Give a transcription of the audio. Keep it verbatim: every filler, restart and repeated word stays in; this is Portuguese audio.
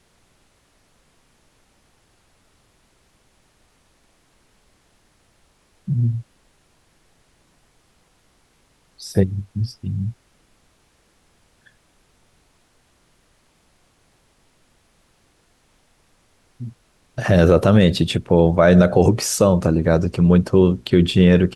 Hum, sei, sim. É, exatamente, tipo, vai na corrupção, tá ligado? Que muito, que o dinheiro